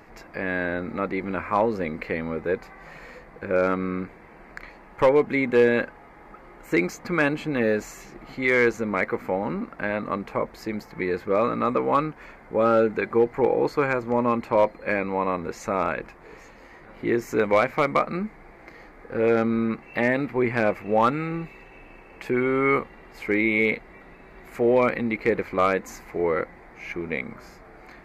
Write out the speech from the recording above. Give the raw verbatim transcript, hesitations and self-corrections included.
and not even a housing came with it. Um, probably the things to mention is here is a microphone, and on top seems to be as well another one, while the GoPro also has one on top and one on the side. Here's the Wi-Fi button, um, and we have one, two, three, four indicative lights for shootings.